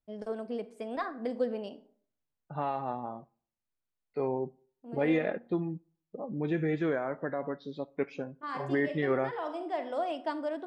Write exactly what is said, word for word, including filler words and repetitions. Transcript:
इन दोनों की लिपसिंग ना बिल्कुल भी नहीं। हाँ हाँ हाँ। तो वही है, मुझे तुम मुझे भेजो यार फटाफट से सब्सक्रिप्शन, हाँ अब ठीक वेट है, नहीं तुम हो ना रहा। लॉग इन कर लो, एक काम करो तुम